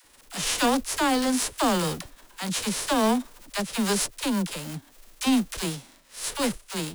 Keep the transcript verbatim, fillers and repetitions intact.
A short silence followed, and she saw that he was thinking deeply, swiftly,